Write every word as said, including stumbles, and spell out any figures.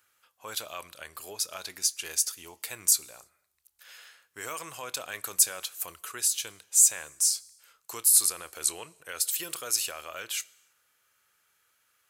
heute Abend ein großartiges Jazz-Trio kennenzulernen. Wir hören heute ein Konzert von Christian Sands. Kurz zu seiner Person: Er ist vierunddreißig Jahre alt,